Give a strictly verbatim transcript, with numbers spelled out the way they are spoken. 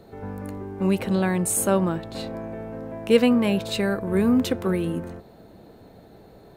And we can learn so much, giving nature room to breathe